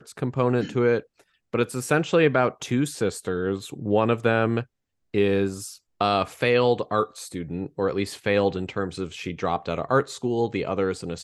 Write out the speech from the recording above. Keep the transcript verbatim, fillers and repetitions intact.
component to it, but it's essentially about two sisters. One of them is a failed art student, or at least failed in terms of she dropped out of art school. The other is an